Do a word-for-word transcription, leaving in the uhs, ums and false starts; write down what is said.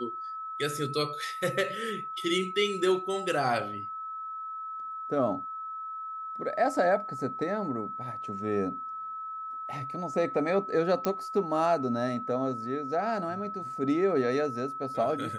Porque assim, eu tô queria entender o quão grave. Então, por essa época, setembro, ah, deixa eu ver. É que eu não sei, que também eu, eu já tô acostumado, né? Então, às vezes, ah, não é muito frio, e aí às vezes o pessoal diz